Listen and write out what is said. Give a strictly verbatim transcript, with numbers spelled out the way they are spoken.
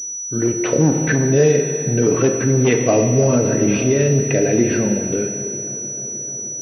Le tronc punais ne répugnait pas moins à l'hygiène qu'à la légende.